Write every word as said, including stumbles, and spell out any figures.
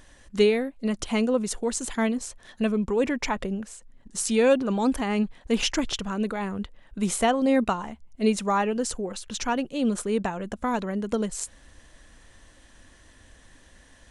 There, in a tangle of his horse's harness and of embroidered trappings, the Sieur de la Montaigne lay stretched upon the ground, with his saddle near by, and his riderless horse was trotting aimlessly about at the farther end of the lists.